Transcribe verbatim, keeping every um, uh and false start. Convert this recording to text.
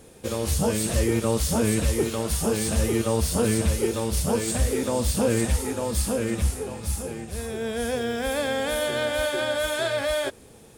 You don't say, you don't say, you don't say, you don't say, you don't say, you don't say, you don't say, you don't say.